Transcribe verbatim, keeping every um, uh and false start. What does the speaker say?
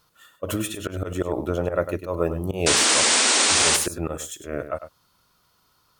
Oczywiście, jeżeli chodzi o uderzenia rakietowe, nie jest to intensywność